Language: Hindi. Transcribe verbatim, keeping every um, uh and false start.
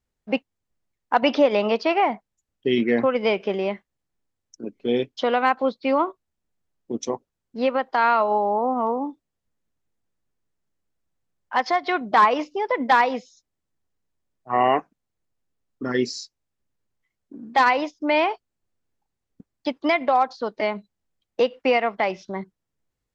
अभी अभी खेलेंगे, ठीक है। ठीक है। थोड़ी देर के लिए। ओके। चलो मैं पूछती हूँ। पूछो। ये बताओ। अच्छा, जो डाइस नहीं होता, डाइस। हाँ। नाइस। डाइस में कितने डॉट्स होते हैं एक पेयर ऑफ डाइस में?